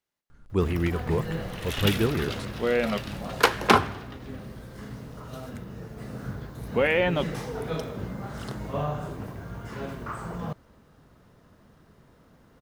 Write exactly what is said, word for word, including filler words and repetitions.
Will he read a book or play billiards? Bueno. Bueno.